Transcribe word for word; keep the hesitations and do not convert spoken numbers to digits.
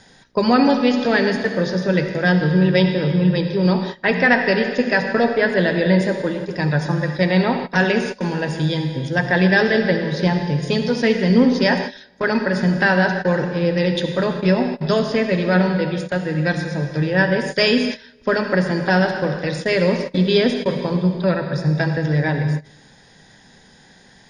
Como hemos visto en este proceso electoral dos mil veinte dos mil veintiuno, hay características propias de la violencia política en razón de género, tales como las siguientes. La calidad del denunciante. ciento seis denuncias fueron presentadas por eh, derecho propio, doce derivaron de vistas de diversas autoridades, seis fueron presentadas por terceros y diez por conducto de representantes legales.